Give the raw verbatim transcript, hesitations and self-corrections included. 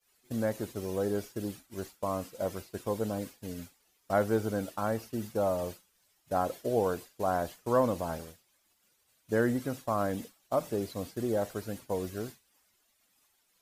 connected to the latest city response efforts to COVID nineteen by visiting icgov dot org slash coronavirus. There you can find updates on city efforts and closures,